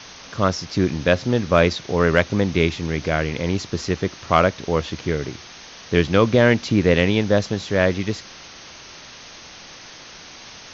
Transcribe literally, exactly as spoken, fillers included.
constitute investment advice or a recommendation regarding any specific product or security. There is no guarantee that any investment strategy discussed